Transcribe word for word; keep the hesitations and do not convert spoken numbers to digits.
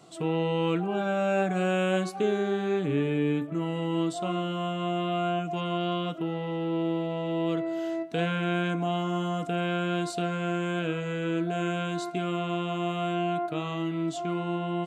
Solo eres digno, Salvador, tema de celestial canción.